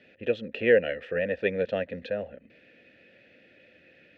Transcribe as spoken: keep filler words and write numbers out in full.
He doesn't care now for anything that I can tell him.